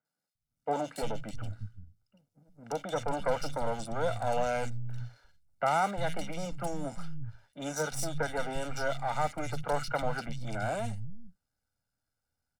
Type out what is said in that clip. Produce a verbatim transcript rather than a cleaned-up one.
ponuky a dopytu. Dopyt a ponuka o všetkom rozhoduje, ale tam, ja keď vidím tú inverziu, tak ja viem, že aha, tu je to troška môže byť iné.